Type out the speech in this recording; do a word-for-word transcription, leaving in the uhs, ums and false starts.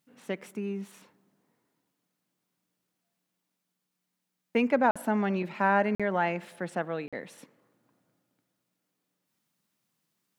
sixties. Think about someone you've had in your life for several years.